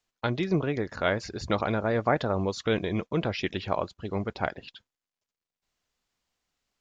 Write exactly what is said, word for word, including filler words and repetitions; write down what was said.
An diesem Regelkreis ist noch eine Reihe weiterer Muskeln in unterschiedlicher Ausprägung beteiligt.